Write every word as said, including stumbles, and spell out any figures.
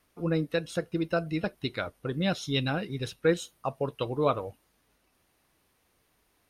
una intensa activitat didàctica, primer a Siena i després a Portogruaro.